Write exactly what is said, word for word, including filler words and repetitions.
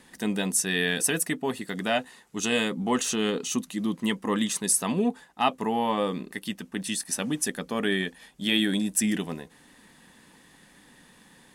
тенденции советской эпохи, когда уже больше шутки идут не про личность саму, а про какие-то политические события, которые ею инициированы.